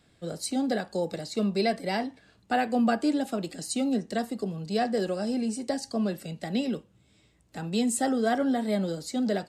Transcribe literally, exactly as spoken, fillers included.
reanudación de la cooperación bilateral para combatir la fabricación y el tráfico mundial de drogas ilícitas como el fentanilo. También saludaron la reanudación de la